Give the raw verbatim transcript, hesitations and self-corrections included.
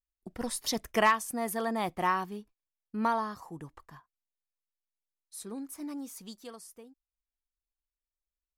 Uprostřed krásné zelené trávy malá chudobka. Slunce na ní svítilo stejně.